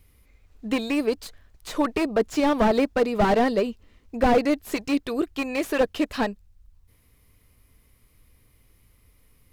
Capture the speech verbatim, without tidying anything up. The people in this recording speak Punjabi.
ਦਿੱਲੀ ਵਿੱਚ ਛੋਟੇ ਬੱਚਿਆਂ ਵਾਲੇ ਪਰਿਵਾਰਾਂ ਲਈ ਗਾਈਡਡ ਸਿਟੀ ਟੂਰ ਕਿੰਨੇ ਸੁਰੱਖਿਅਤ ਹਨ?